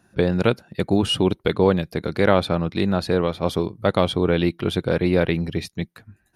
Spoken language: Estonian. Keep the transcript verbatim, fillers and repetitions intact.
Peenrad ja kuus suurt begooniatega kera saanud linnaservas asuv väga suure liiklusega Riia ringristmik.